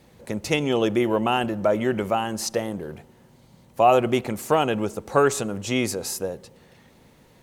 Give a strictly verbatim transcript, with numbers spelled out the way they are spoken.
Continually be reminded by your divine standard, Father, to be confronted with the person of Jesus, that